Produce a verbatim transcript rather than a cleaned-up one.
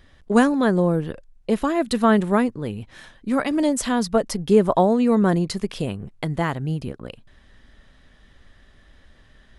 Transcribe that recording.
Well, my lord, if I have divined rightly, your eminence has but to give all your money to the king, and that immediately.